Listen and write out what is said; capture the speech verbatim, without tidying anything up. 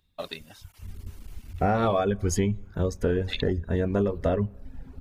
Martínez. Ah, vale, pues sí, a ustedes, que ahí, ahí anda Lautaro.